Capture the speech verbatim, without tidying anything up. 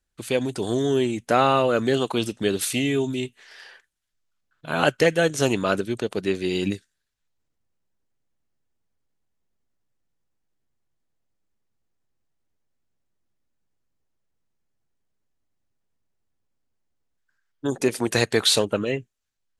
O filme é muito ruim e tal, é a mesma coisa do primeiro filme. Ah, até dá uma desanimada, viu, pra poder ver ele. Não teve muita repercussão também.